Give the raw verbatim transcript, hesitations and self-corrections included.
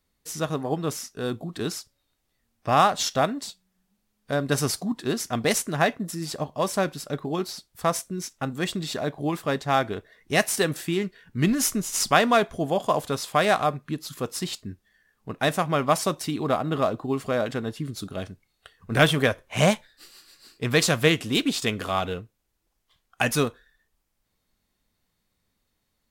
Sache, warum das äh, gut ist, war, stand, ähm, dass das gut ist. Am besten halten sie sich auch außerhalb des Alkoholfastens an wöchentliche alkoholfreie Tage. Ärzte empfehlen, mindestens zweimal pro Woche auf das Feierabendbier zu verzichten und einfach mal Wasser, Tee oder andere alkoholfreie Alternativen zu greifen. Und da habe ich mir gedacht, hä? In welcher Welt lebe ich denn gerade? Also,